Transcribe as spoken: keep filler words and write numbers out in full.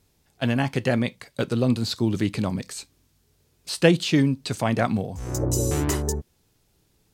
and an academic at the London School of Economics. Stay tuned to find out more.